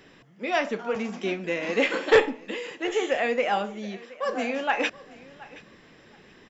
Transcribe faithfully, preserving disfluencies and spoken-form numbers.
Maybe I should put this game there then then change to everything Elsie what do you like